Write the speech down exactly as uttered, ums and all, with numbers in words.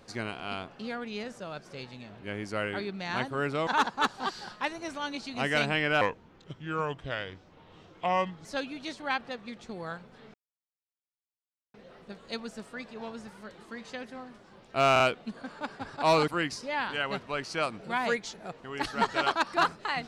He's gonna. Uh, he already is so upstaging you. Yeah, he's already. Are you mad? My career's over. I think as long as you can. I gotta sing, hang it up. You're okay. Um. So you just wrapped up your tour. The, it was the freaky. What was the fr- freak show tour? Uh. oh, the freaks. Yeah. Yeah, with Blake Shelton. Right. The freak show. Can we just wrap that up? Go ahead.